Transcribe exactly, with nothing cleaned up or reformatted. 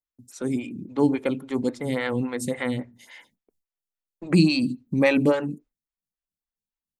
सही। दो विकल्प जो बचे हैं उनमें से हैं बी मेलबर्न,